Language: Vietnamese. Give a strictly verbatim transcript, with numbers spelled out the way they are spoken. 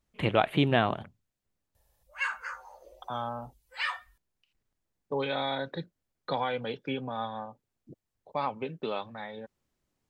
Thể loại phim nào ạ? À, tôi ờ, thích coi mấy phim ờ, khoa học viễn tưởng này,